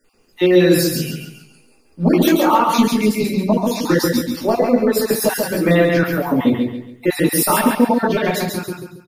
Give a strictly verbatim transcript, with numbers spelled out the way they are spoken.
is which of the options you see most risky? Play a risk assessment manager for me. Is it Simon or Jackson?